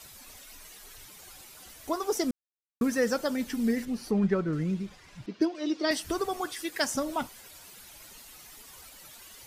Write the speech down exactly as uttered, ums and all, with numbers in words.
Quando você usa exatamente o mesmo som de Elden Ring, então ele traz toda uma modificação, uma